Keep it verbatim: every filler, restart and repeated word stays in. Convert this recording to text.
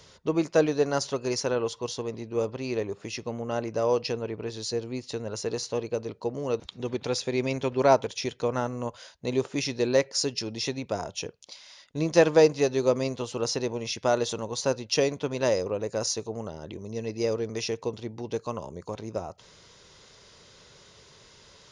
Dopo il taglio del nastro che risale allo scorso ventidue aprile, gli uffici comunali da oggi hanno ripreso il servizio nella sede storica del comune, dopo il trasferimento durato per circa un anno negli uffici dell'ex giudice di pace. Gli interventi di adeguamento sulla sede municipale sono costati centomila euro alle casse comunali, un milione di euro invece è il contributo economico arrivato.